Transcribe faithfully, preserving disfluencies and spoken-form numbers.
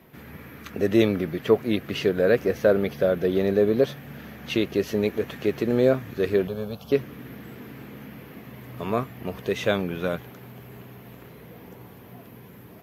Dediğim gibi çok iyi pişirilerek eser miktarda yenilebilir. Çiğ kesinlikle tüketilmiyor. Zehirli bir bitki. Ama muhteşem güzel.